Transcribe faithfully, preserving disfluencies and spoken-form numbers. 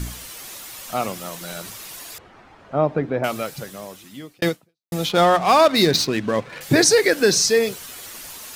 I don't know, man. I don't think they have that technology. You okay with pissing in the shower? Obviously, bro. Pissing in the sink